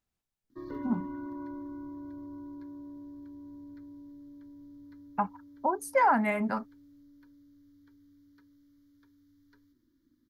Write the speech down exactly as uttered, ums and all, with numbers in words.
うん。あ、お家ではね、ど